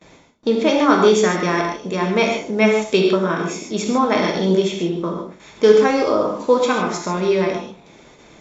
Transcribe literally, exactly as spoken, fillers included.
In fact nowadays ah their their math math paper ah is is more like a english paper they will tell you a whole chunk of story right